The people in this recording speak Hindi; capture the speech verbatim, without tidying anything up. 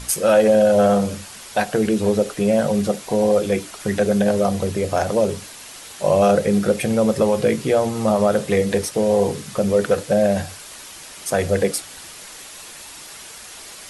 एक्टिविटीज़ हो सकती हैं उन सबको लाइक फिल्टर करने का काम करती है फायरवॉल। और इनक्रप्शन का मतलब होता है कि हम हमारे प्लेन टेक्स्ट को कन्वर्ट करते हैं साइफर टेक्स्ट